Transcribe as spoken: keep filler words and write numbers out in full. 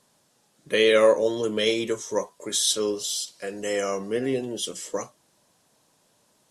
They are only made of rock crystals, and they are millions of rock